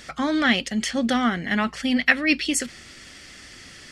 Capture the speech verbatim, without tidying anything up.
all night until dawn, and I'll clean every piece of